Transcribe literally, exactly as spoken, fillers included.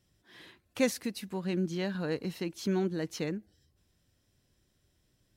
Qu'est-ce que tu pourrais me dire, heu, effectivement de la tienne?